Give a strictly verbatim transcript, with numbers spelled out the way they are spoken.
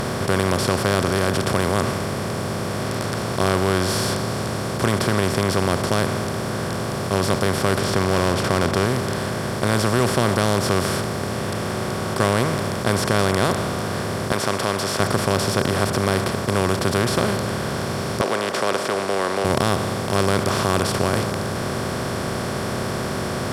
burning myself out at the age of twenty-one. I was putting too many things on my plate. I was not being focused in what I was trying to do. And there's a real fine balance of growing and scaling up, and sometimes the sacrifices that you have to make in order to do so. But when you try to fill more and more up, I learnt the hardest way.